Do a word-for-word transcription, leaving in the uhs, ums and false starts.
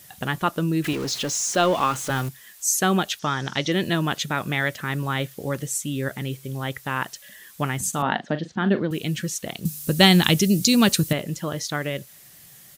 And I thought the movie was just so awesome, so much fun. I didn't know much about maritime life or the sea or anything like that when I saw it. So I just found it really interesting. But then I didn't do much with it until I started